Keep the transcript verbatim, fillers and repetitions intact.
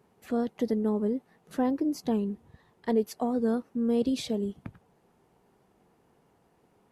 referred to the novel "Frankenstein" and its author Mary Shelley.